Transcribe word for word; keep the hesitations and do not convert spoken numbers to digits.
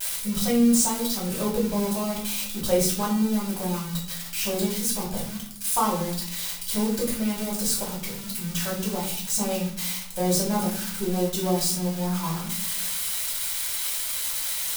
In plain sight on the open boulevard, he placed one knee on the ground, shouldered his weapon, fired, killed the commander of the squadron, and turned away, saying, "There's another who will do us no more harm."